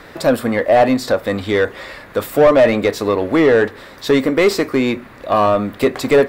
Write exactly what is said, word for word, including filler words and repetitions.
Sometimes when you're adding stuff in here, the formatting gets a little weird, so you can basically um, get to get a